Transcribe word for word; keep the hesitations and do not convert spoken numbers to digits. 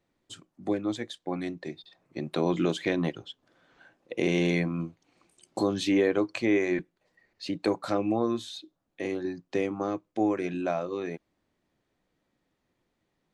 buenos exponentes en todos los géneros. Eh, considero que si tocamos el tema por el lado de